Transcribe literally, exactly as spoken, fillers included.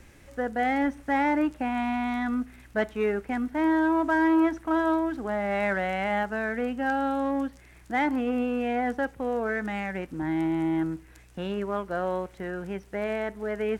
The best that he can, but you can tell by his clothes wherever he goes that he is a poor married man. He will go to his bed with his